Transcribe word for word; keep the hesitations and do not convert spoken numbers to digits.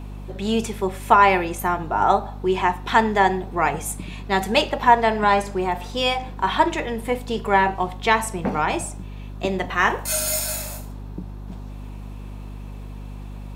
the beautiful fiery sambal, we have pandan rice. Now to make the pandan rice, we have here one hundred fifty grams of jasmine rice in the pan.